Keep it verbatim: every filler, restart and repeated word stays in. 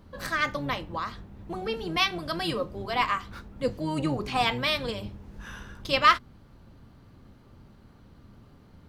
คานตรงไหนวะมึงไม่มีแม่งมึงก็มาอยู่กับกูก็ได้อะเดี๋ยวกูอยู่แทนแม่งเลยโอเคปะ